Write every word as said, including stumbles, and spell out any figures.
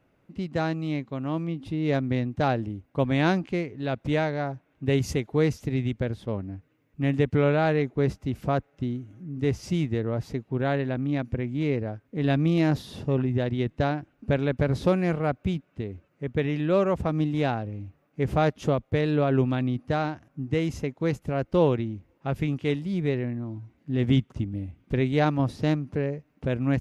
danni economici e ambientali, come anche la piaga dei sequestri di persone. Nel deplorare questi fatti desidero assicurare la mia preghiera e la mia solidarietà per le persone rapite e per i loro familiari e faccio appello all'umanità dei sequestratori affinché liberino le vittime. Preghiamo sempre per